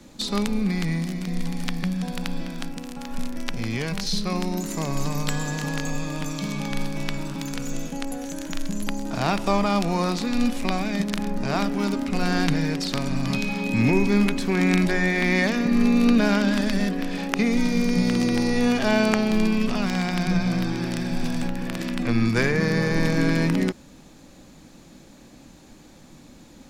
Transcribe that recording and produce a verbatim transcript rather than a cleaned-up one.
So near, yet so far. I thought I was in flight, out where the planets are, moving between day and night. Here am I, and there